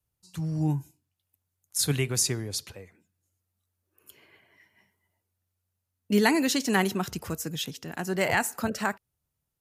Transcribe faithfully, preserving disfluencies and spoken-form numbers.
du zu Lego Serious Play? Die lange Geschichte, nein, ich mache die kurze Geschichte. Also der Erstkontakt